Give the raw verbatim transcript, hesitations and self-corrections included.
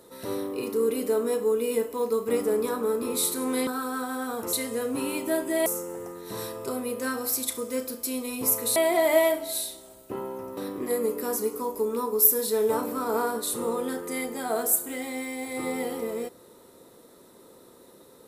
И дори да ме боли е по-добре да няма нищо ме, че да ми даде. Той ми дава всичко, дето ти не искаш. Не, не казвай колко много съжаляваш, моля те да спре.